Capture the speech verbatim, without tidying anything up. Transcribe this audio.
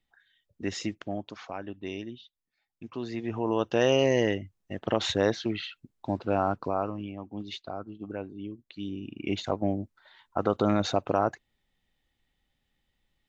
desse ponto falho deles. Inclusive, rolou até é, processos contra a Claro em alguns estados do Brasil que estavam adotando essa prática.